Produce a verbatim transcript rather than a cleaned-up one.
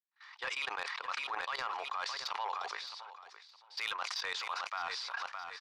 ja ilmeettömät kuin ajanmukaisissa valokuvissa. Silmät seisovat päässä.